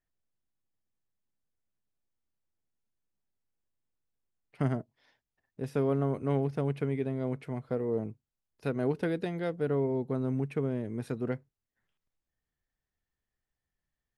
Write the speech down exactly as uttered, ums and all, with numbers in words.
Eso igual no, no me gusta mucho a mí que tenga mucho manjar, weón. O sea, me gusta que tenga, pero cuando es mucho me, me satura.